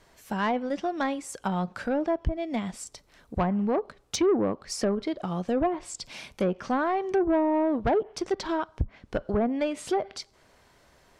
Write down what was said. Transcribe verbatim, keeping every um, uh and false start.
Five little mice all curled up in a nest. One woke, two woke, so did all the rest. They climbed the wall right to the top, but when they slipped,